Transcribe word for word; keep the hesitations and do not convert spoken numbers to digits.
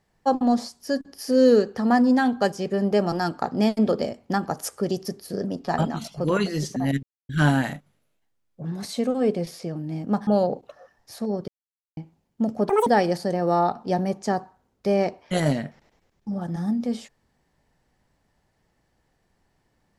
もしつつ、たまになんか自分でもなんか粘土でなんか作りつつみたいあ、なことすごいですね。をしたり、はい。面白いですよね。まあもう、そうで、もう子供時代でそれはやめちゃって、ええ。うわ、なんでしょ